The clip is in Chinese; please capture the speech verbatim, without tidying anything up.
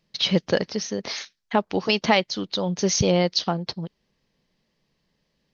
觉得就是他不会太注重这些传统